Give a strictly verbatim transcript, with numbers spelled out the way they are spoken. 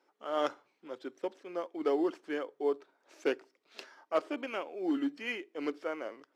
а, значит, собственно, удовольствие от секса. Особенно у людей эмоциональных.